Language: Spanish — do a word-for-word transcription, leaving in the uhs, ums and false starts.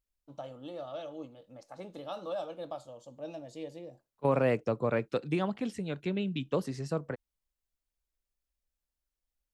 Hay un lío, a ver, uy, me, me estás intrigando, ¿eh? A ver qué pasó, sorpréndeme, sigue, sigue. Correcto, correcto. Digamos que el señor que me invitó sí se sorprendió